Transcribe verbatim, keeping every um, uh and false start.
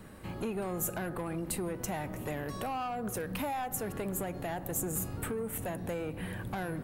Eagles are going to attack their dogs or cats or things like that. This is proof that they are